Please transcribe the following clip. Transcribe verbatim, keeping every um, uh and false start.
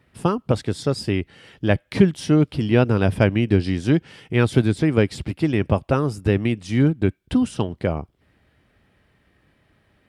parce que ça, c'est la culture qu'il y a dans la famille de Jésus. Et ensuite de ça, il va expliquer l'importance d'aimer Dieu de tout son cœur.